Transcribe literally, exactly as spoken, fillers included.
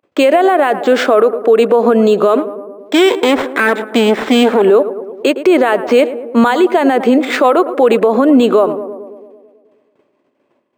কেরালা রাজ্য সড়ক পরিবহন নিগম কে এস আর টি সি হল একটি রাজ্যের মালিকানাধীন সড়ক পরিবহন নিগম।